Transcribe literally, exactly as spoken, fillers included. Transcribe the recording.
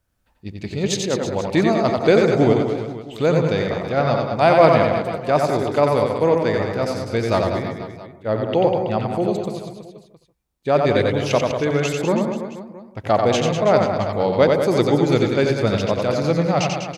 И технически, ако Мартина, ако те загубят последната игра, тя е на най-важния, тя се отказва в първата игра, тя с две загуби, тя е готова, няма какво да спаси. Тя директно шапката и беше скроена. Така беше направена. Ако обед се загуби заради тези две неща, тя си заминаше.